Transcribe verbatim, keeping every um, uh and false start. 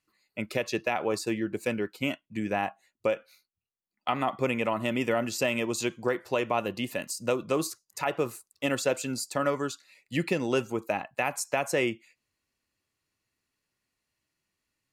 and catch it that way so your defender can't do that. But I'm not putting it on him either. I'm just saying it was a great play by the defense. Th- those type of interceptions, turnovers, you can live with that. That's that's a